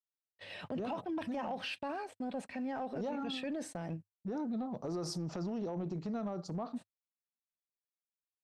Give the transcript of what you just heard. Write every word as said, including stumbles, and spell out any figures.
Und ja, Kochen macht ja. ja auch Spaß, ne? Das kann ja auch irgendwie ja. was Schönes sein. Ja, genau. Also das versuche ich auch mit den Kindern halt zu machen.